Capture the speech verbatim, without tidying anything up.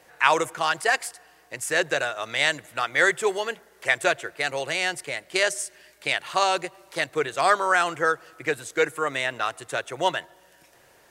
out of context and said that a, a man not married to a woman can't touch her, can't hold hands, can't kiss, can't hug, can't put his arm around her because it's good for a man not to touch a woman.